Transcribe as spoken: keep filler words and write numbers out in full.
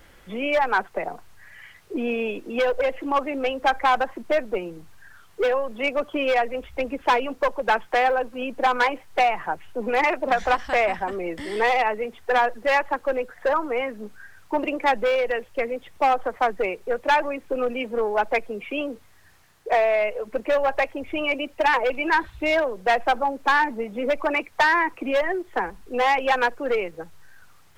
dia nas telas. E, e eu, esse movimento acaba se perdendo. Eu digo que a gente tem que sair um pouco das telas e ir para mais terras, né? Para a terra mesmo, né? A gente trazer essa conexão mesmo com brincadeiras que a gente possa fazer. Eu trago isso no livro Até que Enfim, é, porque o Até que Enfim, ele, tra- ele nasceu dessa vontade de reconectar a criança, né, e a natureza.